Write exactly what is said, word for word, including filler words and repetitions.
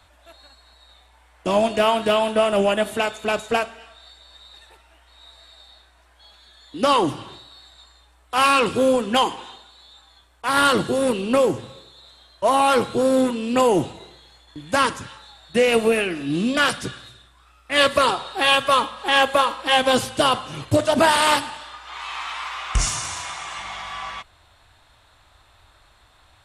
Down, down, down, down. I want it flat, flat, flat. No. All who know. All who know. All who know that they will not ever, ever, ever, ever stop. Put up a hand.